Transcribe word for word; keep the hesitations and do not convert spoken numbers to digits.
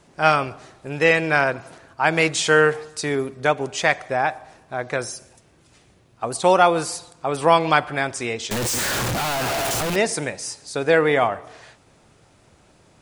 Um, and then uh, I made sure to double check that because uh, I was told I was I was wrong in my pronunciation. It's uh, Onesimus. So there we are.